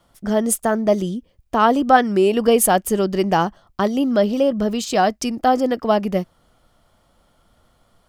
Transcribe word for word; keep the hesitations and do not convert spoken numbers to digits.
ಅಫ್ಘಾನಿಸ್ತಾನ್ದಲ್ಲಿ ತಾಲಿಬಾನ್ ಮೇಲುಗೈ ಸಾಧ್ಸಿರೋದ್ರಿಂದ ಅಲ್ಲಿನ್ ಮಹಿಳೇರ್ ಭವಿಷ್ಯ ಚಿಂತಾಜನಕ್ವಾಗಿದೆ.